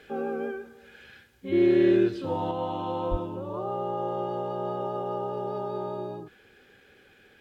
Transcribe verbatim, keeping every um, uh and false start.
is all.